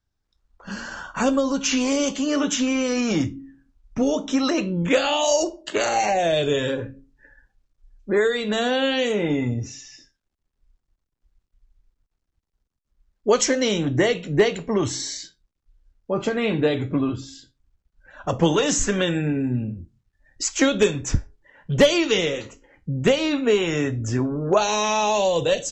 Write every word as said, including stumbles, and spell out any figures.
Ai, meu luthier, quem é luthier aí? Pô, que legal, cara! Very nice! What's your name? Deg, Deg Plus. What's your name, Deg Plus? A policeman. Student. David. David. Wow, that's